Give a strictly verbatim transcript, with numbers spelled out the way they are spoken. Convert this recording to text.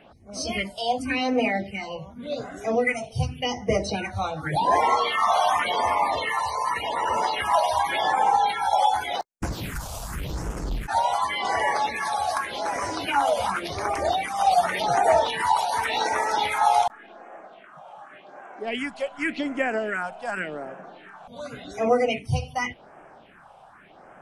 She's an anti-American, and we're going to kick that bitch out of Congress. Yeah, you can, you can get her out. Get her out. And we're going to kick that